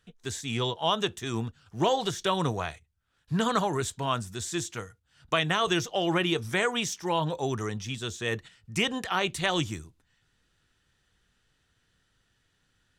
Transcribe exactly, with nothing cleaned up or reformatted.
the seal on the tomb, roll the stone away. No, no, responds the sister. By now there's already a very strong odor. And Jesus said, didn't I tell you?